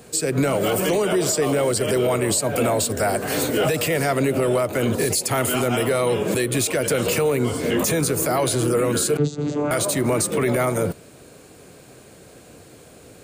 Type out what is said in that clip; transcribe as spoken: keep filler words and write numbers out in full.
Said no. Well, the only reason to say no is if they want to do something else with that. They can't have a nuclear weapon. It's time for them to go. They just got done killing tens of thousands of their own citizens the last two months, putting down the